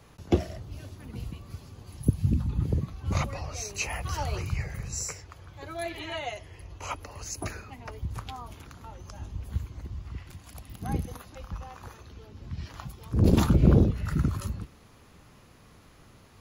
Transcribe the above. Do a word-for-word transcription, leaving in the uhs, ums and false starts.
Papa's Chandeliers. How do I do it? Papa's Poo. Oh, right, then you take it back.